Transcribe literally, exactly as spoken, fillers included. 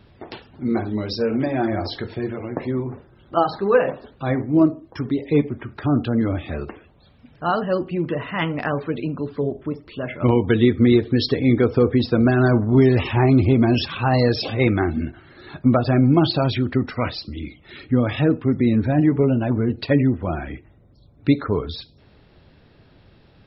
Mademoiselle, may I ask a favor of you? Ask away. I want to be able to count on your help. I'll help you to hang Alfred Inglethorpe with pleasure. Oh, believe me, if Mister Inglethorpe is the man, I will hang him as high as Haman. But I must ask you to trust me. Your help will be invaluable, and I will tell you why. Because